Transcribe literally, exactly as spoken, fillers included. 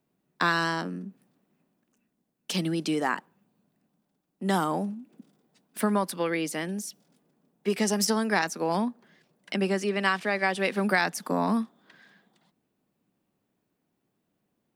Um, can we do that? No, for multiple reasons. Because I'm still in grad school, and because even after I graduate from grad school,